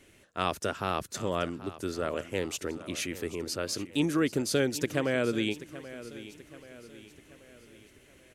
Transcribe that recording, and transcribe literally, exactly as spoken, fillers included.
after half-time. Looked as though a hamstring issue for him. So some injury concerns to come out of the